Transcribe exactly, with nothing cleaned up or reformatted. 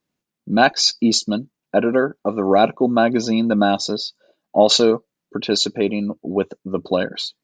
Max Eastman, editor of the radical magazine The Masses, also participating with the players.